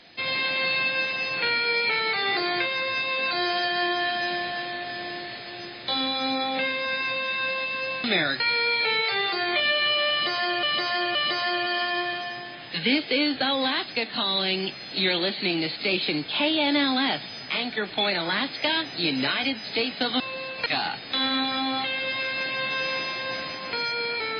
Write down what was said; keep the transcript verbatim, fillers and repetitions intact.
America. This is Alaska Calling. You're listening to station K N L S, Anchor Point, Alaska, United States of America.